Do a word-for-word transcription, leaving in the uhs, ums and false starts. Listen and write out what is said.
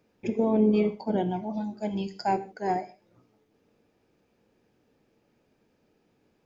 bigerweho n'iri koranabuhanga ni i Kabgayi